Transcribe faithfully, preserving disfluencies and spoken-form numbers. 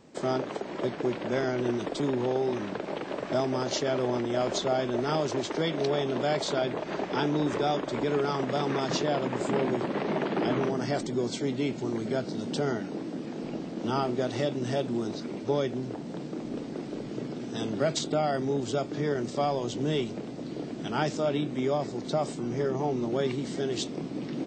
Front, Pickwick Barron in the two-hole, and Belmont Shadow on the outside. And now as we straighten away in the backside, I moved out to get around Belmont Shadow before we, I didn't want to have to go three deep when we got to the turn. Now I've got head and head with Boyden. And Brett Starr moves up here and follows me. And I thought he'd be awful tough from here home the way he finished